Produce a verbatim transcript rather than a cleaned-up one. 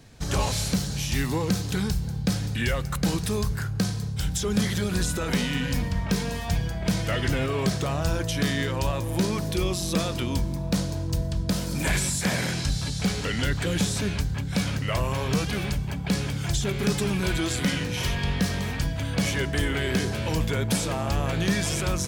Dost života jak potok, co nikdo nestaví, tak neotáčej hlavu dozadu. Neser, nekaž si náladu, se proto nedozvíš, že byli odepsáni zas